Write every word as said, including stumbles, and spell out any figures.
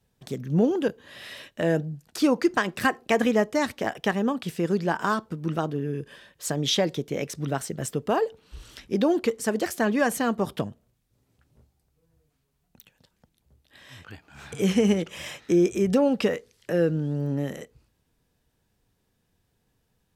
qu'il y a du monde, euh, qui occupe un quadrilatère car- carrément qui fait rue de la Harpe, boulevard de Saint-Michel, qui était ex-boulevard Sébastopol. Et donc, ça veut dire que c'est un lieu assez important. Et, et, et donc... Euh,